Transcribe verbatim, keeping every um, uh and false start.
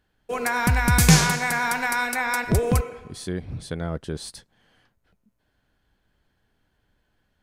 Oh, na, na, na, na, na, na. Oh. You see? So now it just